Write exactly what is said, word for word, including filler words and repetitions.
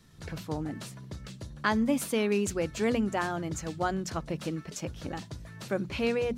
performance. And this series, we're drilling down into one topic in particular, from period